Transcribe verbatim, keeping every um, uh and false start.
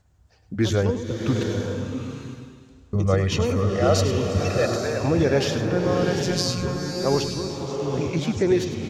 Bizony, tudva is a földgáz, illetve a magyar esetben a recesszió. Na most, így hittem, és